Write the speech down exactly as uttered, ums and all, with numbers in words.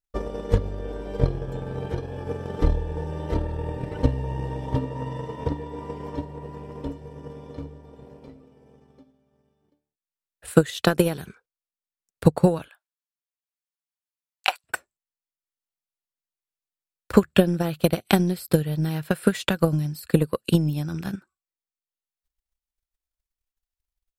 Första delen. På kol. ett. Porten verkade ännu större när jag för första gången skulle gå in genom den.